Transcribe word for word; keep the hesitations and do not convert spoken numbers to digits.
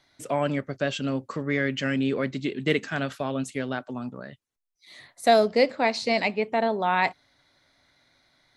on your professional career journey, or did you, did it kind of fall into your lap along the way? So good question. I get that a lot.